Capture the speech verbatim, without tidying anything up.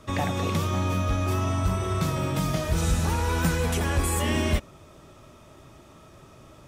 Carpe.